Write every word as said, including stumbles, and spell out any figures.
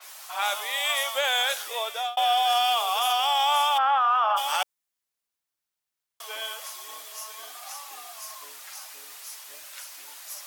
حبیب خدا